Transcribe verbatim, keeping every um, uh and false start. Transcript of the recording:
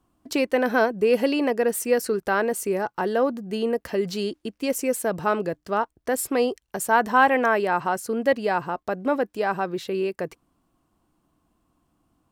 चेतनः देहली नगरस्य सुल्तानस्य अलौद् दीन खल्जी इत्यस्य सभां गत्वा तस्मै असाधारणायाः सुन्दर्याः पद्मवत्याः विषये कथितवान्।